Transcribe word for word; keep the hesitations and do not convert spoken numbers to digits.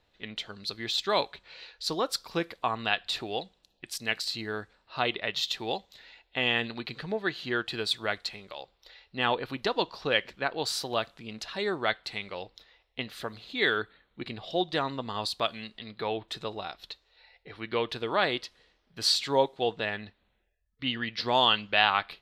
in terms of your stroke. So let's click on that tool. It's next to your hide edge tool, and we can come over here to this rectangle. Now if we double click, that will select the entire rectangle, and from here we can hold down the mouse button and go to the left. If we go to the right, the stroke will then be redrawn back